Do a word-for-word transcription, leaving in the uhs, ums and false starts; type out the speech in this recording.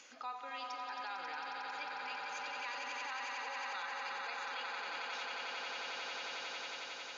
Incorporated Agoura, sit next to Kansas Park in Westlake Village.